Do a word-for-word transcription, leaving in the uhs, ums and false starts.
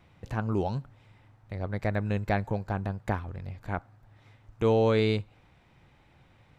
ทางหลวงนะครับในการดำเนินการโครงการดังกล่าวเนี่ยนะครับโดย